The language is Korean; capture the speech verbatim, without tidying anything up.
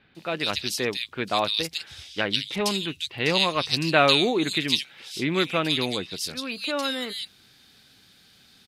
까지 갔을 때 그 나왔을 때 야 이태원도 대형화가 된다고 이렇게 좀 의문을 표하는 경우가 있었죠. 그리고 이태원은